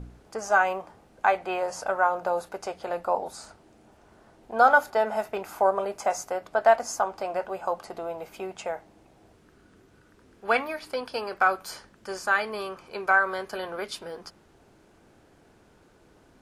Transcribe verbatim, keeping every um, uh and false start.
design ideas around those particular goals. None of them have been formally tested, but that is something that we hope to do in the future. When you're thinking about designing environmental enrichment,